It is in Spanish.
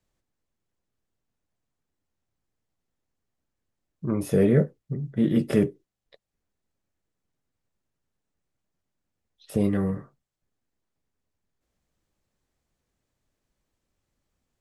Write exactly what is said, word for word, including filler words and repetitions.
¿En serio? Y, y que, sí, no.